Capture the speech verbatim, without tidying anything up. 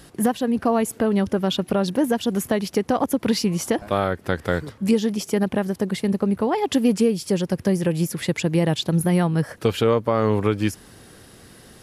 Zawsze Mikołaj spełniał te wasze prośby? Zawsze dostaliście to, o co prosiliście? Tak, tak, tak. Wierzyliście naprawdę w tego świętego Mikołaja, czy wiedzieliście, że to ktoś z rodziców się przebiera, czy tam znajomych? To przełapałem w rodziców.